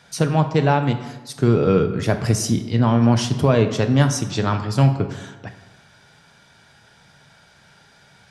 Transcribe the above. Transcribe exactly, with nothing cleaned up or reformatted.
Seulement tu es là, mais ce que euh, j'apprécie énormément chez toi et que j'admire, c'est que j'ai l'impression que bah,